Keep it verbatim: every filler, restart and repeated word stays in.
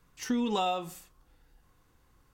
true love